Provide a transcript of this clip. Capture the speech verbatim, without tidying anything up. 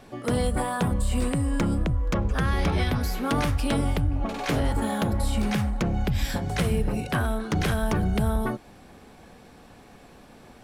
Without you, I am smoking. Without you, baby, I'm not alone.